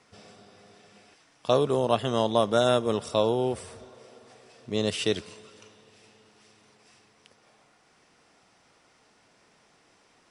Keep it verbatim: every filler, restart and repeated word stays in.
قوله رحمه الله: باب الخوف من الشرك.